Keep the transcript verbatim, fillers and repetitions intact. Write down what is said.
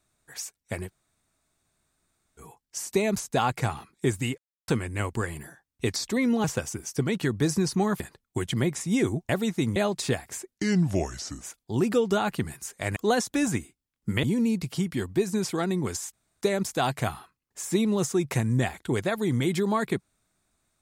And if Stamps dot com is the ultimate no-brainer. It streamlines processes to make your business more efficient, which makes you everything mail checks, invoices, legal documents, and less busy. You need to keep your business running with Stamps dot com. Seamlessly connect with every major market.